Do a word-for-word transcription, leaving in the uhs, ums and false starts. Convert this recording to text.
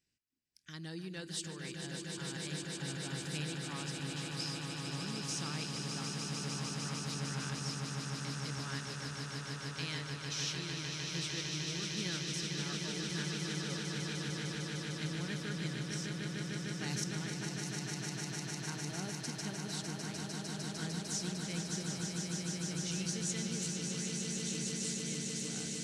I know you know the story of, uh, of, of Fanny Crosby along with sight and the doctor promised her eyes and blinded her. And she has written more hymns in our old-timey hymn book. And one of her hymns, Last Night, I love to tell the story of unseen things of Jesus and his